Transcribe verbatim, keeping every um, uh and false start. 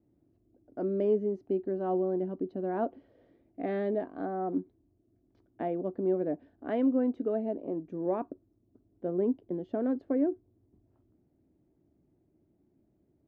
amazing speakers, all willing to help each other out. And um, I welcome you over there. I am going to go ahead and drop the link in the show notes for you.